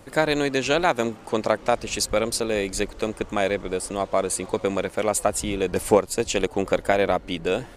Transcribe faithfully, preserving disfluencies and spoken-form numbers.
Pe care noi deja le avem contractate și sperăm să le executăm cât mai repede, să nu apară sincope, mă refer la stațiile de forță, cele cu încărcare rapidă.